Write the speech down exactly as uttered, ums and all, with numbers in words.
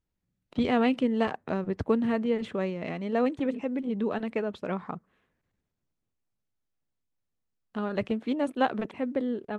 في اماكن لا بتكون هادية شوية، يعني لو انتي بتحبي الهدوء انا كده بصراحة. اه لكن في ناس لا بتحب الاماكن